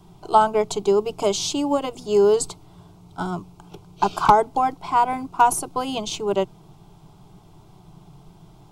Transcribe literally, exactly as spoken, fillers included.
longer to do because she would have used um, a cardboard pattern possibly, and she would have